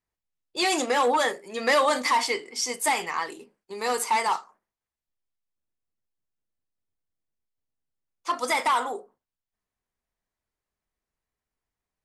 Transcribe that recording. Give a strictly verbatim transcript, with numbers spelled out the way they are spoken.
因为你没有问，你没有问他是是在哪里，你没有猜到，他不在大陆。